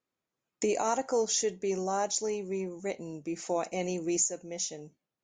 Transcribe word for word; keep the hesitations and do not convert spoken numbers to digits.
The article should be largely rewritten before any resubmission.